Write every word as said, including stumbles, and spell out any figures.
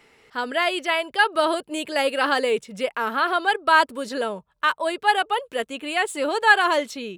हमरा ई जानि कऽ बहुत नीक लागि रहल अछि जे अहाँ हमर बात बुझलहुँ आ ओहि पर अपन प्रतिक्रिया सेहो दऽ रहल छी।